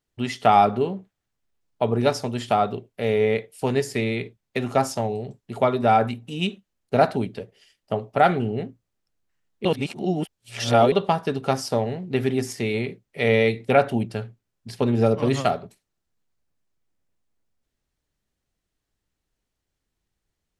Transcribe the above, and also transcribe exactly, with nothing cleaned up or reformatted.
do Estado, a obrigação do Estado é fornecer educação de qualidade e gratuita. Então, para mim, eu digo que o já toda parte da educação deveria ser é, gratuita, disponibilizada pelo Aham. Estado.